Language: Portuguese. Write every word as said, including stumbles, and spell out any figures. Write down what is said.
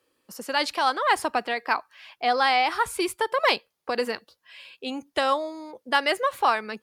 sociedade que ela não é só patriarcal, ela é racista também, por exemplo. Então, da mesma forma